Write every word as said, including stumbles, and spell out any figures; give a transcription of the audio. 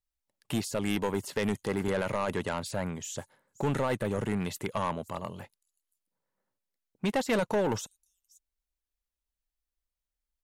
Kissa Liibovits venytteli vielä raajojaan sängyssä, kun Raita jo rynnisti aamupalalle. Mitä siellä koulussa?